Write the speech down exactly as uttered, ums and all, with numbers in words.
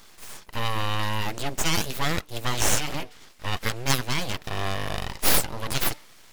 Euh, Guillaume Tell, il va, il va gérer euh, à merveille, euh, on va dire,